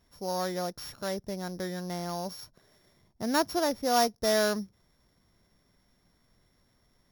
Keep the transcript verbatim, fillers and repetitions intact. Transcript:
floor, you're like scraping under your nails. And that's what I feel like they're